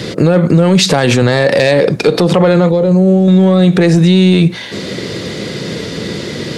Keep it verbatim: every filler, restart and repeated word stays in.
Não é, não é um estágio, né? É, eu tô trabalhando agora no, numa empresa de